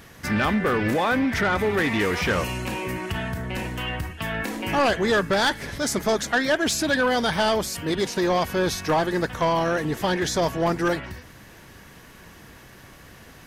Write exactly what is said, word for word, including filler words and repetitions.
Number one travel radio show. All right, we are back. Listen, folks, are you ever sitting around the house, maybe it's the office, driving in the car, and you find yourself wondering,